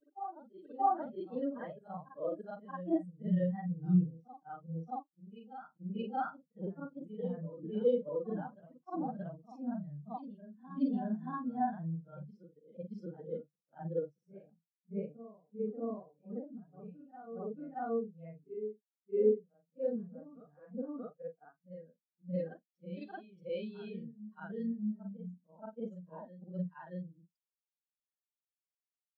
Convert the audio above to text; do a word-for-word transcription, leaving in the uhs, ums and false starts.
이제 일화에서 어드가 팟캐스트를 한 이유라고 해서 우리가 우리가 그 팟캐스트를 우리를 어드라고 추천하더라고 칭하면서 우린 이런 사람이야라는 그런 에피소드를 에피소드를 만들었어요. 네, 그래서 오랜만에 러블다운 이야기를 시연하면서 새로운 어떨까? 네, 네, 제일 제일 다른 팟캐스트 팟캐스트 혹은 다른